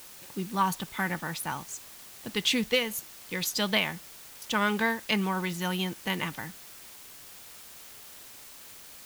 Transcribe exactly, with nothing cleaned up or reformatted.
we've lost a part of ourselves. But the truth is, you're still there, stronger and more resilient than ever.